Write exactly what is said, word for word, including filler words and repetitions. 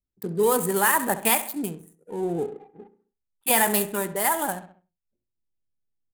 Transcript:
Do doze lá, da Katniss? O que era mentor dela?